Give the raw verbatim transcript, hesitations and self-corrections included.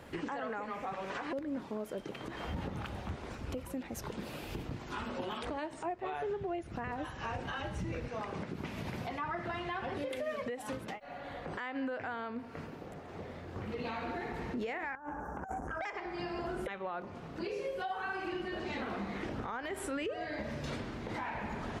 I don't know. Building the halls of Dixon High School. Class. Our pass in the boys' class. I, I take off. And now we're going up. This is. I'm the um. videographer. Yeah. My vlog. We should so have a YouTube channel. Honestly.